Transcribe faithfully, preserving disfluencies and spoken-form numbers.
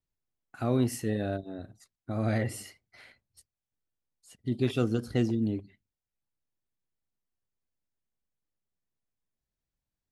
Ah oui, c'est euh, ouais, c'est c'est quelque chose de très unique.